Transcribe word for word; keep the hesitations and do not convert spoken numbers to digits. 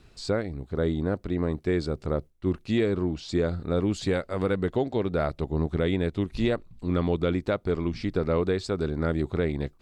in Ucraina, prima intesa tra Turchia e Russia. La Russia avrebbe concordato con Ucraina e Turchia una modalità per l'uscita da Odessa delle navi ucraine